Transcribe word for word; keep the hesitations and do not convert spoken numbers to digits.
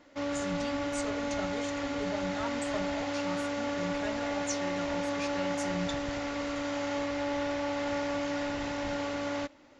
Sie dienen zur Unterrichtung über Namen von Ortschaften, wenn keine Ortsschilder aufgestellt sind.